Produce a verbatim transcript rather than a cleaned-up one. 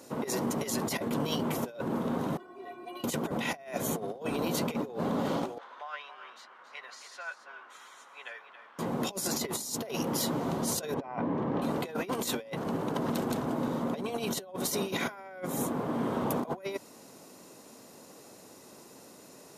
is a, is a technique that you know you need to prepare for. You need to get your your mind in a certain you know you know positive state so that you go into it, and you need to obviously have a way of